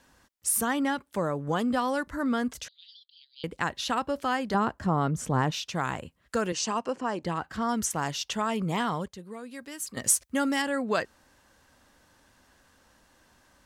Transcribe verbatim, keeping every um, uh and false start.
Sign up for a one dollar per month trial period at shopify.com slash try. Go to shopify.com slash try now to grow your business, no matter what.